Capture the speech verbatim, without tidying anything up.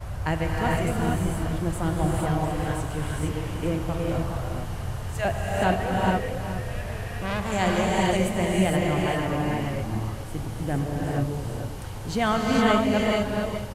Avec toi, c'est ça, je me sens confiante, en sécurité et importante. Ça, ça et à s'installer à la campagne avec moi. C'est beaucoup d'amour. J'ai envie d'être là.